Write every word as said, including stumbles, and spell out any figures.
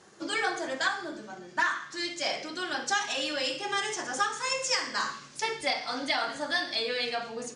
도돌런처를 다운로드 받는다. 둘째, 도돌런처 에이오에이 테마를 찾아서 설치한다. 셋째, 언제 어디서든 에이오에이가 보고 싶다.